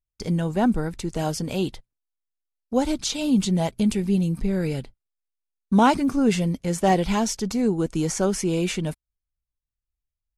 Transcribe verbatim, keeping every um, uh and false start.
in November of two thousand eight. What had changed in that intervening period? My conclusion is that it has to do with the association of